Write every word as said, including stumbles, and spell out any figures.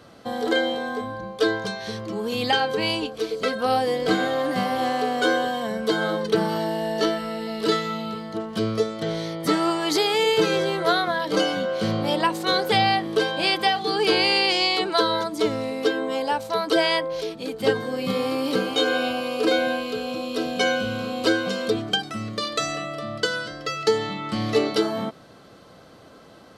Pour y laver les bords de l'aine en blague. Tout Jésus, ma Marie, mais la fontaine était brouillée, mon Dieu, mais la fontaine était brouillée.